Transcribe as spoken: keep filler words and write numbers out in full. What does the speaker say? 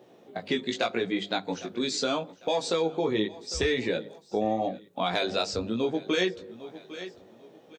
aquilo que está previsto na Constituição possa ocorrer, seja com a realização de um novo pleito,